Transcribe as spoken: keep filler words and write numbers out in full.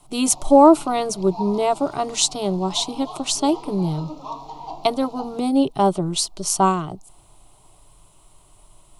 These poor friends would never understand why she had forsaken them, and there were many others besides.